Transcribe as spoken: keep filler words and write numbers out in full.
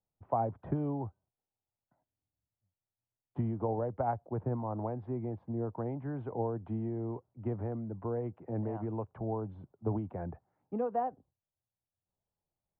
five two. Do you go right back with him on Wednesday against the New York Rangers, or do you give him the break and maybe yeah. look towards the weekend? You know, that